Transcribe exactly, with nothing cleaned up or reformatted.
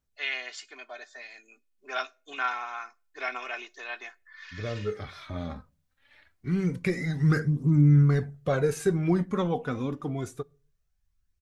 eh, sí que me parecen gran, una gran obra literaria. Grande, ajá. Mm, que me, me parece muy provocador como esto.